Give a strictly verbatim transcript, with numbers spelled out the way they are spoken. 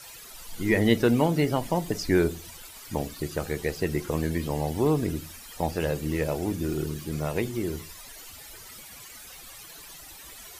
Il y a eu un étonnement des enfants parce que, bon, c'est sûr que Cassel, des cornemuses, on en voit, mais je pense à la vieille roue de, de Marie. Euh,